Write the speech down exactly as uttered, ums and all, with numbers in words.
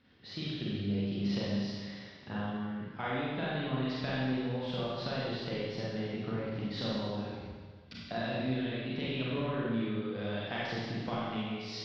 seems to be making sense. Um, are you planning on expanding also outside the States and maybe creating some of, uh, you know, taking a broader view, uh, access to funding is